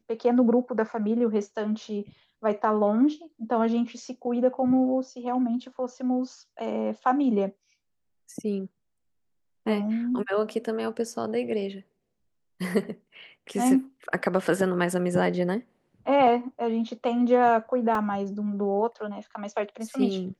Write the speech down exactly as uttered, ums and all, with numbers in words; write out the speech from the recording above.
pequeno grupo da família, o restante vai estar longe, então a gente se cuida como se realmente fôssemos é, família. Sim. É, Então, o meu aqui também é o pessoal da igreja, que você né? acaba fazendo mais amizade, né? É, a gente tende a cuidar mais de um do outro, né? Ficar mais perto, principalmente Sim.